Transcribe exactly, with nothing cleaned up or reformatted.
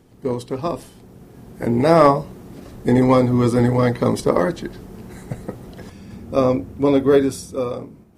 goes to Huff. And now, anyone who is anyone comes to Archie. um, one of the greatest uh,